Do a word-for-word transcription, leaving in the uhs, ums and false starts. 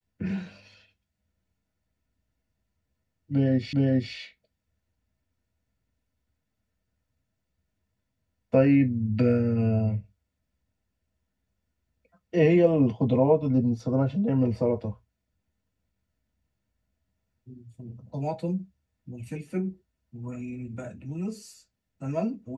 ماشي ماشي. طيب آه، ايه هي الخضروات اللي بنستخدمها عشان نعمل سلطة؟ الطماطم والفلفل والبقدونس. تمام.